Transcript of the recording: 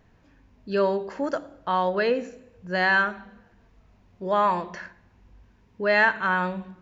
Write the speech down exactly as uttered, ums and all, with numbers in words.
You could always then want, while on